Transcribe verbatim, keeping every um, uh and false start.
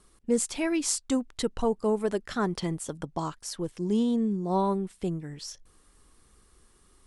Miss Terry stooped to poke over the contents of the box with lean, long fingers.